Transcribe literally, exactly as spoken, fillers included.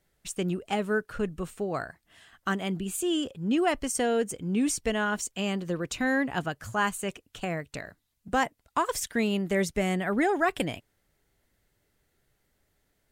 than you ever could before. On N B C, new episodes, new spin-offs, and the return of a classic character. But off-screen, there's been a real reckoning.